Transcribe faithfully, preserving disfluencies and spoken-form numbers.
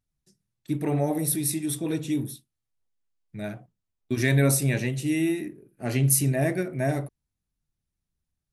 que promovem suicídios coletivos, né? Do gênero assim, a gente a gente se nega, né,